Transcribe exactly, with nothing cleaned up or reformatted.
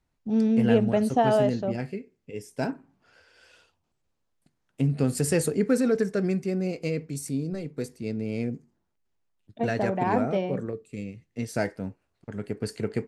Mm, El bien almuerzo, pues pensado en el eso. viaje está. Entonces eso. Y pues el hotel también tiene eh, piscina y pues tiene playa privada, por Restaurante. lo que, exacto, por lo que pues creo que